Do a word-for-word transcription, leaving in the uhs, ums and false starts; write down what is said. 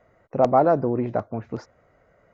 trabalhadores da construção